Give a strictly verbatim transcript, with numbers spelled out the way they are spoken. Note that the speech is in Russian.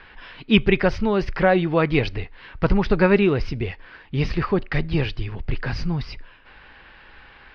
и прикоснулась к краю его одежды, потому что говорила себе: «Если хоть к одежде его прикоснусь,